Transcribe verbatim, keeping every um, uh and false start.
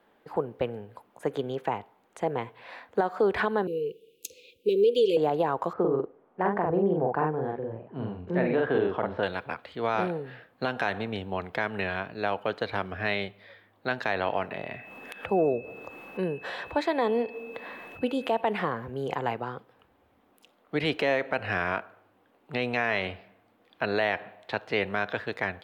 คุณเป็นสกินนี่แฟตใช่ไหมแล้วคือถ้ามันมันไม่ดีระยะยาวก็คือร่างกายไม่มีมวลกล้ามเนื้อเลยอืมอันนี้ก็คือคอนเซิร์นหลักๆที่ว่าร่างกายไม่มีมวลกล้ามเนื้อแล้วก็จะทำให้ร่างกายเราอ่อนแอถูกอืมเพราะฉะนั้นวิธีแก้ปัญหามีอะไรบ้างวิธีแก้ปัญหาง่ายๆอันแรกชัดเจนมากก็คือการ